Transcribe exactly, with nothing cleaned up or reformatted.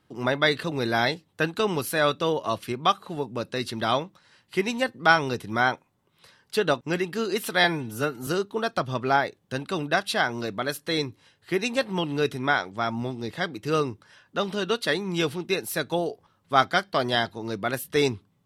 máy bay không người lái tấn công một xe ô tô ở phía bắc khu vực bờ Tây chiếm đóng, khiến ít nhất ba người thiệt mạng. Trước đó, người định cư Israel giận dữ cũng đã tập hợp lại tấn công đáp trả người Palestine, khiến ít nhất một người thiệt mạng và một người khác bị thương, đồng thời đốt cháy nhiều phương tiện xe cộ và các tòa nhà của người Palestine.